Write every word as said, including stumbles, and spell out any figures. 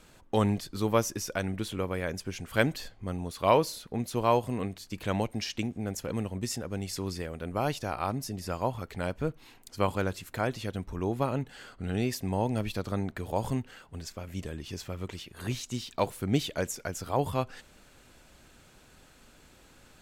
Und sowas ist einem Düsseldorfer ja inzwischen fremd. Man muss raus, um zu rauchen, und die Klamotten stinken dann zwar immer noch ein bisschen, aber nicht so sehr. Und dann war ich da abends in dieser Raucherkneipe. Es war auch relativ kalt, ich hatte einen Pullover an, und am nächsten Morgen habe ich da dran gerochen und es war widerlich. Es war wirklich richtig, auch für mich als, als Raucher.